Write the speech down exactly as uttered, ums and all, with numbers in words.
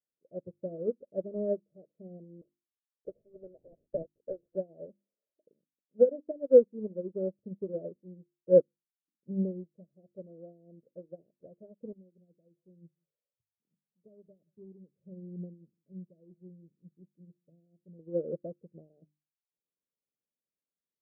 episode, I'm going to touch on the human aspect as well. What are some of those human resource considerations that need to happen around a R A P? Like, how can an organisation go about building a team and engaging existing staff in a really effective manner?